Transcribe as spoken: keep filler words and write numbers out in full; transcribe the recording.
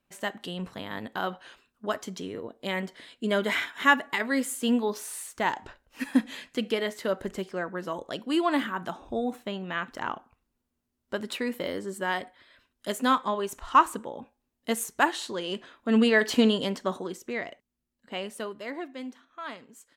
step game plan of what to do, and, you know, to have every single step to get us to a particular result. Like, we want to have the whole thing mapped out. But the truth is, is that it's not always possible, especially when we are tuning into the Holy Spirit. Okay, so there have been times